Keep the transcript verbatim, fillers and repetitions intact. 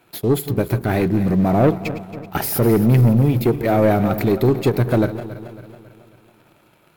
ሶስት በተካሄዱ ምርመራዎች አስር የሚሆኑ ኢትዮጵያውያን አትሌቶች የተከለከሉ